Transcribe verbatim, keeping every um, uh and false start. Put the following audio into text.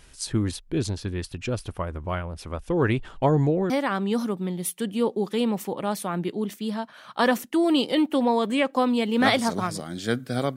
whose business it is to justify the violence of authority, are more. عم يهرب من الاستوديو وغيمه فوق راسه عم بيقول فيها قرفتوني انتم مواضيعكم يلي ما إلها طعم. عن جد هرب